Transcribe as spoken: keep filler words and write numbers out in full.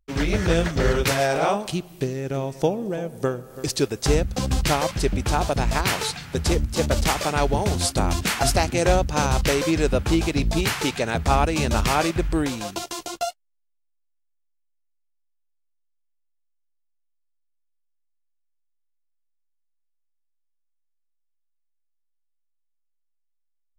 Remember that I'll keep it all forever. It's to the tip, top, tippy top of the house. The tip, tip, a top, and I won't stop. I stack it up high, baby, to the peakity peak peak, and I party in the hottie debris.